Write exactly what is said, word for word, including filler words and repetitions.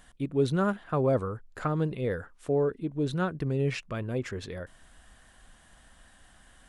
It was not, however, common air, for it was not diminished by nitrous air.